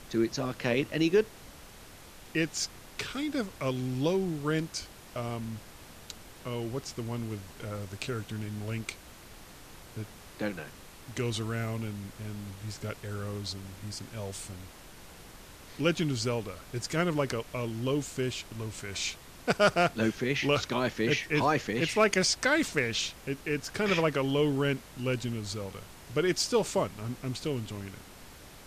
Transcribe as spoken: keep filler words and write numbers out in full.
to its arcade. Any good? It's kind of a low rent. Um, oh, what's the one with uh, the character named Link? That don't know. Goes around and and he's got arrows and he's an elf and Legend of Zelda. It's kind of like a, a low fish, low fish. Low fish, low, sky fish, it, it, high fish. It's like a sky fish. It, it's kind of like a low rent Legend of Zelda, but it's still fun. I'm I'm still enjoying it.